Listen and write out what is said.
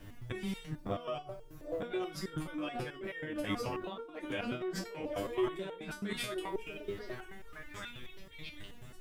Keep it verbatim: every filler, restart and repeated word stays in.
Uh, and I was gonna put like a paradise on like that. So, uh, yeah, make sure